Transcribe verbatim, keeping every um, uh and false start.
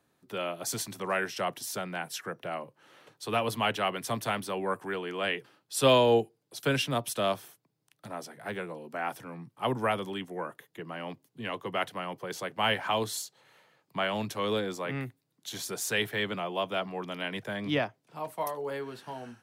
the assistant to the writer's job to send that script out. So that was my job, and sometimes they'll work really late. So I was finishing up stuff, and I was like, I got to go to the bathroom. I would rather leave work, get my own, you know, go back to my own place. Like, my house, my own toilet is, like, mm. just a safe haven. I love that more than anything. Yeah. How far away was home?